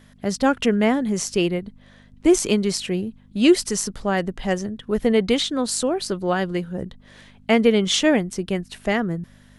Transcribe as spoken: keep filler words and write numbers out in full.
As Doctor Mann has stated, this industry used to supply the peasant with an additional source of livelihood and an insurance against famine.